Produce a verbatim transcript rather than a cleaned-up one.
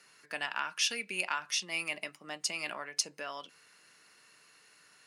going to actually be actioning and implementing in order to build